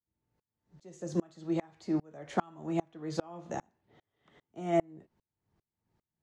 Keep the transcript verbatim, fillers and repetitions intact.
just as much as we have to with our trauma. We have to resolve that. And